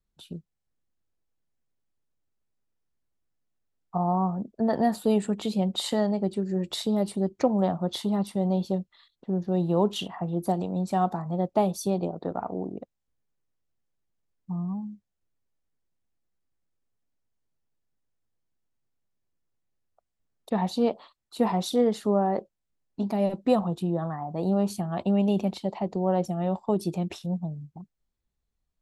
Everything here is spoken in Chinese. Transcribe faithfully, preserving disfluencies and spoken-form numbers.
去。哦，那那所以说之前吃的那个就是吃下去的重量和吃下去的那些就是说油脂还是在里面，想要把那个代谢掉，对吧？五月。哦，就还是就还是说应该要变回去原来的，因为想要因为那天吃的太多了，想要用后几天平衡一下。